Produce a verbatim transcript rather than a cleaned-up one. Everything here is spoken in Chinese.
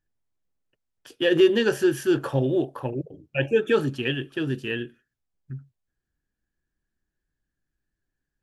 也也那个是是口误，口误，呃，就就是节日，就是节日。嗯